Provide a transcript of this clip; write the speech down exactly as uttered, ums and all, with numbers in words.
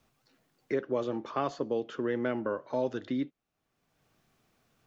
It was impossible to remember all the details.